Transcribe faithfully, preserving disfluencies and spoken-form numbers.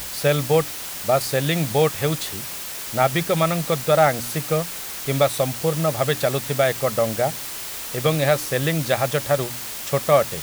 Sailboat बा sailing boat हेउछि नाविकମାନଙ୍କ द्वारा आंशिक किंबा संपूर्ण भावे चालुथिबा एक डंगा एवं यह सेलिंग जहाज ठारू छोट अटे।